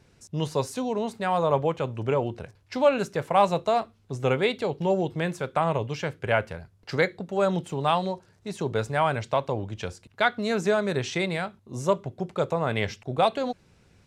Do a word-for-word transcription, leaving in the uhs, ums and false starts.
но със сигурност няма да работят добре утре. Чували ли сте фразата "Здравейте, отново от мен Цветан Радушев, приятеля"? Човек купува емоционално и се обяснява нещата логически. Как ние вземаме решения за покупката на нещо? Когато